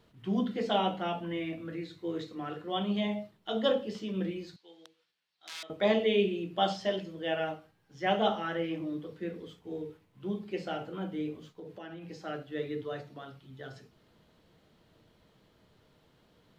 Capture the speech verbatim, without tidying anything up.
दूध के साथ आपने मरीज़ को इस्तेमाल करवानी है। अगर किसी मरीज़ को पहले ही पस सेल्स वगैरह ज़्यादा आ रहे हों तो फिर उसको दूध के साथ ना दे, उसको पानी के साथ जो है ये दवा इस्तेमाल की जा सकती है।